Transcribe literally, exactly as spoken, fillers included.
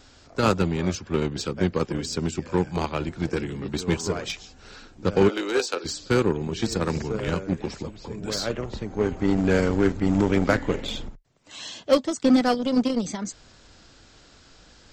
და ადამიანის უფლებებისადმი პატივისცემის უფრო მაღალი კრიტერიუმების მიღწევაში. და ყოველივე ეს არის სფერო, რომელშიც არ მგონია უკუსლა გქონდეს. ელთოს გენერალური მდივნის ამ